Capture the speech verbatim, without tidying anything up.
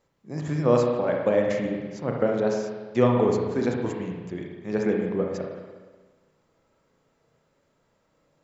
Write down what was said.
Then fifteen dollars for like per entry. So my parents just didn't want to go, so they just push me into it. They just let me go by myself.